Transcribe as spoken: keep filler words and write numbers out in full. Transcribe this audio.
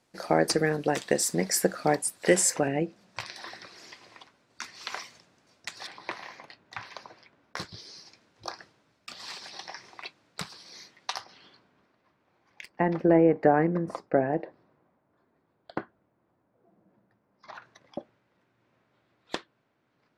cards around like this. Mix the cards this way. And lay a diamond spread.